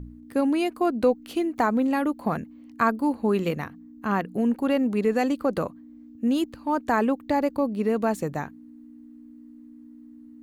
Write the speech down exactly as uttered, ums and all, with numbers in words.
ᱠᱟᱹᱢᱤᱭᱟᱹ ᱠᱚ ᱫᱚᱠᱠᱷᱤᱱ ᱛᱟᱢᱤᱞᱱᱟᱲᱩ ᱠᱷᱚᱱ ᱟᱹᱜᱩ ᱦᱩᱭ ᱞᱮᱱᱟ ᱟᱨ ᱩᱱᱠᱩᱨᱮᱱ ᱵᱤᱨᱟᱹᱫᱟᱹᱞᱤ ᱠᱚᱫᱚ ᱱᱤᱛ ᱦᱚᱸ ᱛᱟᱞᱩᱠᱴᱟ ᱨᱮᱠᱚ ᱜᱤᱨᱟᱹᱵᱟᱥ ᱮᱫᱟ ᱾